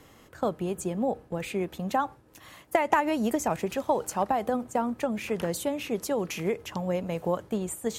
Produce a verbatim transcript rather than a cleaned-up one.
特别节目，我是平章。在大约一个小时之后，乔拜登将正式的宣誓就职，成为美国第四十